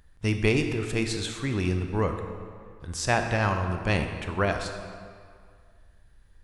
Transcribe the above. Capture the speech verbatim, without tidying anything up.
They bathed their faces freely in the brook and sat down on the bank to rest.